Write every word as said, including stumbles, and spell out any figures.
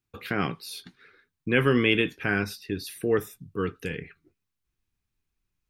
accounts, never made it past his fourth birthday.